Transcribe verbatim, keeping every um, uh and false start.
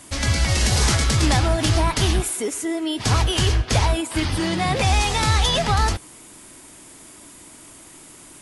守りたい進みたい大切な願いを